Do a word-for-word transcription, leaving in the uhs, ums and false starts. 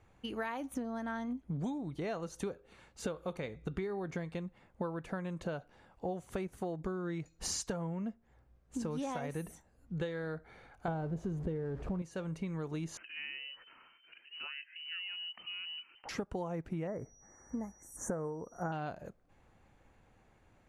rides we went on. Woo, yeah, let's do it. So, okay, the beer we're drinking, we're returning to Old Faithful Brewery Stone. So yes. Excited. Their, uh, this is their twenty seventeen release. Triple I P A. Nice. So, uh,